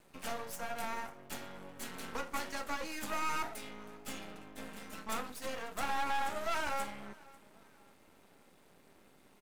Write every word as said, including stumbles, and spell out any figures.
Kausara, Bapajabaiva, Mamsirava.